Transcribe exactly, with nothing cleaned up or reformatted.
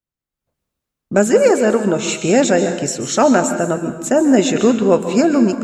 Bazylia zarówno świeża, jak i suszona stanowi cenne źródło wielu mikroorganizmów.